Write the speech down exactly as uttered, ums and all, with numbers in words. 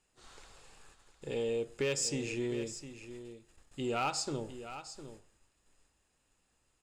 É, P S G, é, P S G e Arsenal. E Arsenal.